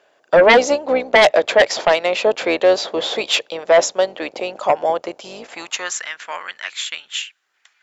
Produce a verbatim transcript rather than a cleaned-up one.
A rising greenback attracts financial traders who switch investment between commodity futures and foreign exchange.